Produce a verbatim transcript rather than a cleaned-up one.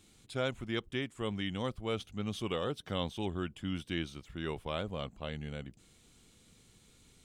Time for the update from the Northwest Minnesota Arts Council, heard Tuesdays at three oh five on Pioneer ninety.